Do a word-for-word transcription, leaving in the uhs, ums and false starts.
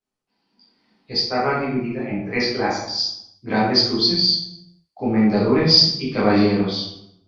Estaba dividida en tres clases: grandes cruces, comendadores y caballeros.